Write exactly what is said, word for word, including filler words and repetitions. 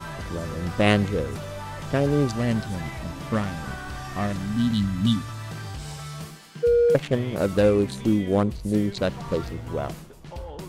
playing banjos. Chinese lantern and frying are leading me. Of those who once knew such places well.